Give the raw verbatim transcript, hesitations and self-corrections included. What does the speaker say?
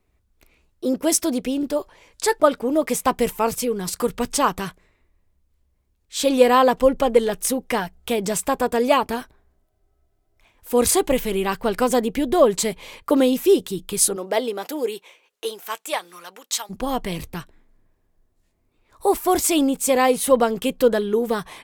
In questo dipinto c'è qualcuno che sta per farsi una scorpacciata. Sceglierà la polpa della zucca che è già stata tagliata? Forse preferirà qualcosa di più dolce, come i fichi, che sono belli maturi e infatti hanno la buccia un po' aperta. O forse inizierà il suo banchetto dall'uva